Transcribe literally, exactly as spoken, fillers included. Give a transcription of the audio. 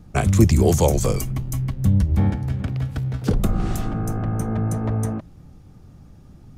Act with your Volvo.